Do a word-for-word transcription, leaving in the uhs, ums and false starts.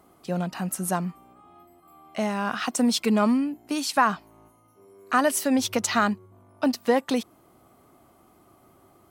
Jonathan zusammen. Er hatte mich genommen, wie ich war. Alles für mich getan und wirklich